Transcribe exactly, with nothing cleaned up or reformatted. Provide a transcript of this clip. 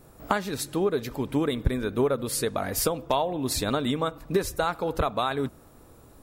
A gestora de cultura empreendedora do Sebrae São Paulo, Luciana Lima, destaca o trabalho